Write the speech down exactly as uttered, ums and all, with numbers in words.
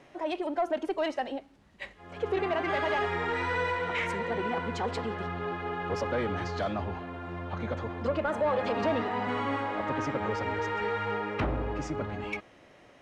कहिए कि उनका उस लड़की से कोई रिश्ता नहीं है, लेकिन फिर भी मेरा दिल बैठा जा रहा है। सुमित्रा देवी ने अपनी चाल चली थी। हो सकता है ये महज चाल ना हो, हकीकत हो। धोखेबाज वो औरत है, विजय नहीं। अब तो किसी पर भरोसा नहीं कर सकते, किसी पर भी नहीं।